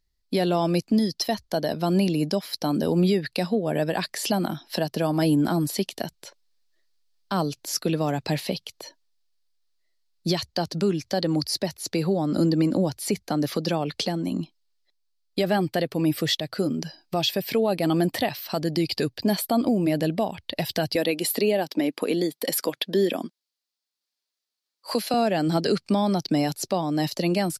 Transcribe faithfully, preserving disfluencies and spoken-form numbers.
Jag la mitt nytvättade, vaniljdoftande och mjuka hår över axlarna för att rama in ansiktet. Allt skulle vara perfekt. Hjärtat bultade mot spetsbehån under min åtsittande fodralklänning. Jag väntade på min första kund, vars förfrågan om en träff hade dykt upp nästan omedelbart efter att jag registrerat mig på Elite Eskortbyrån. Chauffören hade uppmanat mig att spana efter en ganska